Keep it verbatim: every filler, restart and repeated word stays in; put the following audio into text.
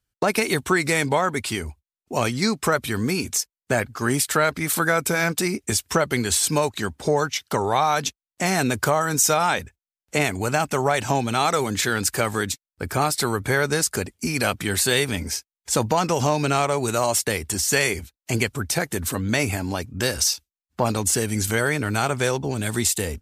Like at your pregame barbecue. While you prep your meats, that grease trap you forgot to empty is prepping to smoke your porch, garage, and the car inside. And without the right home and auto insurance coverage, the cost to repair this could eat up your savings. So bundle home and auto with Allstate to save and get protected from mayhem like this. Bundled savings variant are not available in every state.